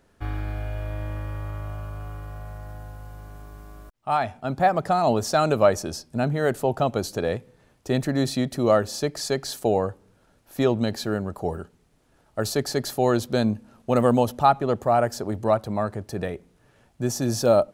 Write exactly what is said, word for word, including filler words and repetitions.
Hi, I'm Pat McConnell with Sound Devices, and I'm here at Full Compass today to introduce you to our six six four field mixer and recorder. Our six six four has been one of our most popular products that we've brought to market to date. This is uh,